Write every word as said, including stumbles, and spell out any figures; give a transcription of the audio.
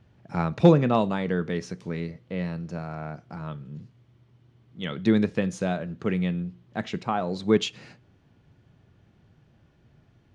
um, pulling an all-nighter basically, and uh, um, you know, doing the thin set and putting in extra tiles, which